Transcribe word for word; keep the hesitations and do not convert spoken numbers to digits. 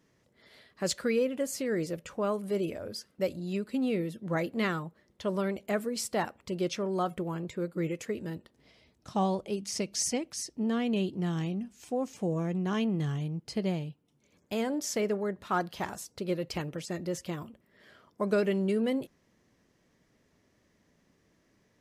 has created a series of twelve videos that you can use right now to learn every step to get your loved one to agree to treatment. Call eight six six, nine eight nine, four four nine nine today. And say the word podcast to get a ten percent discount. Or go to Newman